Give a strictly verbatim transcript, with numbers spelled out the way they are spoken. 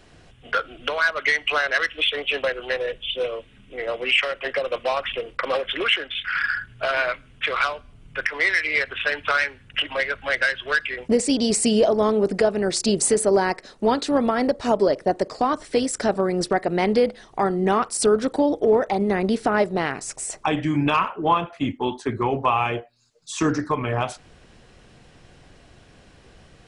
don't have a game plan. Everything's changing by the minute. So, you know, we try to think out of the box and come up with solutions uh, to help the community, at the same time keep my, my guys working. The C D C, along with Governor Steve Sisolak, want to remind the public that the cloth face coverings recommended are not surgical or N ninety-five masks. I do not want people to go buy surgical masks.